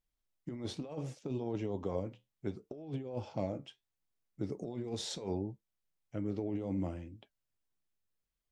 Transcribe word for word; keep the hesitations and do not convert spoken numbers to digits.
You must love the Lord your God with all your heart, with all your soul, and with all your mind.